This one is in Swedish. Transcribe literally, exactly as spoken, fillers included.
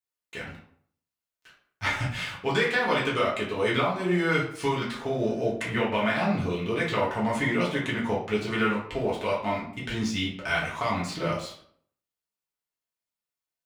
Och det kan vara lite bökigt då. Ibland är det ju fullt sjå och jobba med en hund. Och det är klart, har man fyra stycken i kopplet så vill jag nog påstå att man i princip är chanslös.